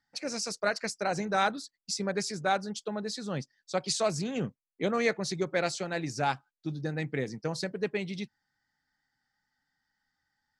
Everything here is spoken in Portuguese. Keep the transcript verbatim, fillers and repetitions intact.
essas práticas trazem dados, em cima desses dados a gente toma decisões. Só que sozinho eu não ia conseguir operacionalizar tudo dentro da empresa. Então, eu sempre dependi de